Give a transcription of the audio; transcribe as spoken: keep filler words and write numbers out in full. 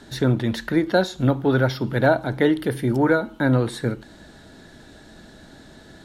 Les inscripcions inscrites no podrà superar aquell que figura en el certamen.